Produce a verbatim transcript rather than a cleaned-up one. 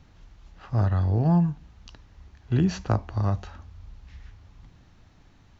фараон листопад